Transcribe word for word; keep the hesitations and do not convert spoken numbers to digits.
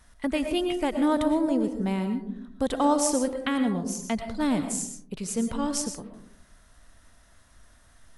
And they think that not only with man, but also with animals and plants, it is impossible.